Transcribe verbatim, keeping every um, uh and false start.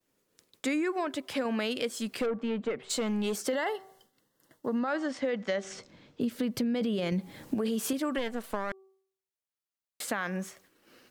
Do you want to kill me as you killed the Egyptian yesterday?" When Moses heard this, he fled to Midian, where he settled as a foreigner with his sons.